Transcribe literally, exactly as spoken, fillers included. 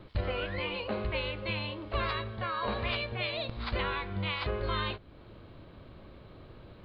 Saving, saving, that's all they say. Darkness, light.